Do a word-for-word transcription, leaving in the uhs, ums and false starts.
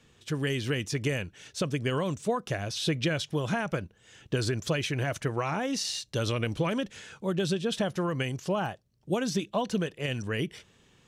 to raise rates again, something their own forecasts suggest will happen. Does inflation have to rise? Does unemployment? Or does it just have to remain flat? What is the ultimate end rate?